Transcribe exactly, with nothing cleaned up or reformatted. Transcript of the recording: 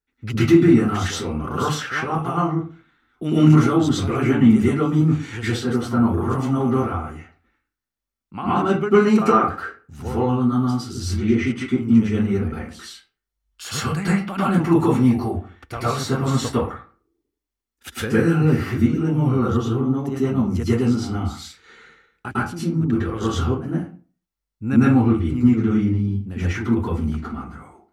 Kdyby je náš slon rozšlapal, umřou s blaženým vědomím, že se dostanou rovnou do ráje. Máme plný tlak, volal na nás z věžičky inženýr Banks. Co teď, pane plukovníku? Ptal se pan Storr. V téhle chvíli mohl rozhodnout jenom jeden z nás. A tím, kdo rozhodne, nemohl být nikdo jiný než plukovník Munro.